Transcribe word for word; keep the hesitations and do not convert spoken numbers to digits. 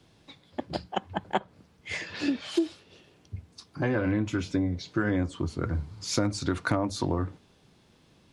I had an interesting experience with a sensitive counselor.